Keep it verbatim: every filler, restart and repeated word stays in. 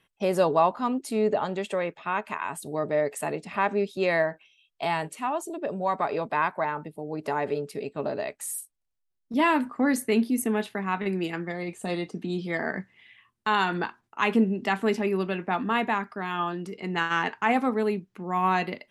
Hazel, welcome to the Understory podcast. We're very excited to have you here. And tell us a little bit more about your background before we dive into Ecolytics. Yeah, of course. Thank you so much for having me. I'm very excited to be here. Um, I can definitely tell you a little bit about my background in that I have a really broad